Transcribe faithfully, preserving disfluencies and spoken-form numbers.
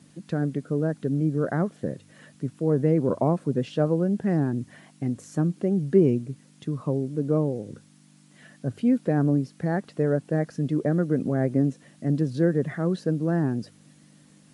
time to collect a meager outfit before they were off with a shovel and pan and something big to hold the gold. A few families packed their effects into emigrant wagons and deserted house and lands,